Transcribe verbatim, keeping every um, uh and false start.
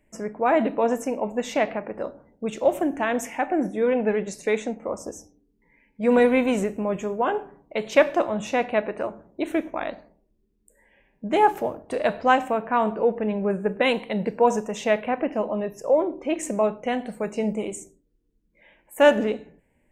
require depositing of the share capital, which oftentimes happens during the registration process. You may revisit Module one, a chapter on share capital, if required. Therefore, to apply for account opening with the bank and deposit a share capital on its own takes about ten to fourteen days. Thirdly,